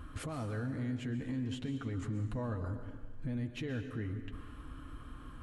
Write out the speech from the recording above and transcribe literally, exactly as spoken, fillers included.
Father answered indistinctly from the parlor, then a chair creaked.